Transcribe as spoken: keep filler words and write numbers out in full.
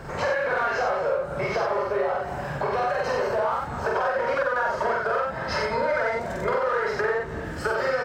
Cercănează, nici a fost tăiat. Cu toate acestea, se pare că nimeni nu ne ascultă și nimeni nu dorește să fie